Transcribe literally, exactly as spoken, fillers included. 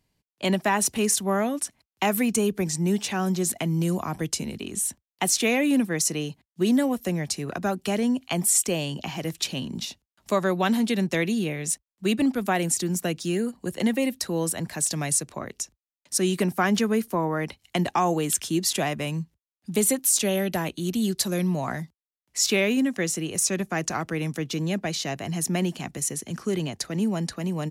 In a fast-paced world, every day brings new challenges and new opportunities. At Strayer University, we know a thing or two about getting and staying ahead of change. For over one hundred thirty years, we've been providing students like you with innovative tools and customized support, so you can find your way forward and always keep striving. Visit strayer dot e d u to learn more. Strayer University is certified to operate in Virginia by Chev and has many campuses, including at twenty-one twenty-one